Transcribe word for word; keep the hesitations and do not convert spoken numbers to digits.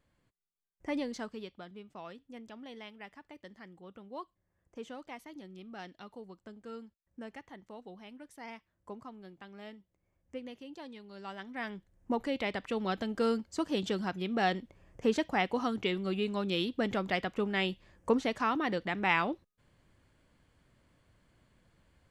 Thế nhưng sau khi dịch bệnh viêm phổi nhanh chóng lây lan ra khắp các tỉnh thành của Trung Quốc, thì số ca xác nhận nhiễm bệnh ở khu vực Tân Cương, nơi cách thành phố Vũ Hán rất xa, cũng không ngừng tăng lên. Việc này khiến cho nhiều người lo lắng rằng, một khi trại tập trung ở Tân Cương xuất hiện trường hợp nhiễm bệnh, thì sức khỏe của hơn triệu người Duy Ngô Nhĩ bên trong trại tập trung này cũng sẽ khó mà được đảm bảo.